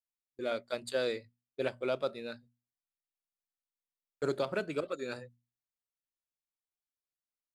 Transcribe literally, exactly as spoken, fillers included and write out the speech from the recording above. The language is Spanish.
de la cancha de, de la escuela de patinaje. Pero tú has practicado patinaje.